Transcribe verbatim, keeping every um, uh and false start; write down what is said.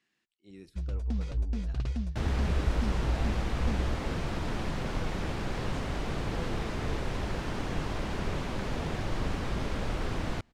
y disfrutar un poco también de la...